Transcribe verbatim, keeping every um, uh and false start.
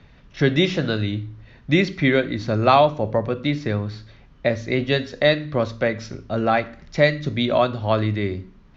Traditionally, this period is allowed for property sales, as agents and prospects alike tend to be on holiday.